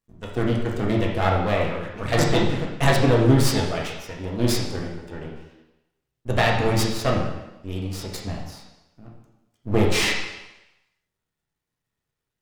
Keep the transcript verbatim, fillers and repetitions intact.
the thirty for thirty that got away, or, or has been has been elusive, I should say, the elusive thirty for thirty. The Bad Boys of Summer, the eighty-six Mets, which